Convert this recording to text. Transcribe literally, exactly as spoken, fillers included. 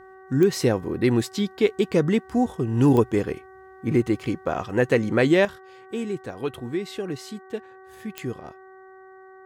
Le cerveau des moustiques est câblé pour nous repérer. Il est écrit par Nathalie Mayer et il est à retrouver sur le site Futura.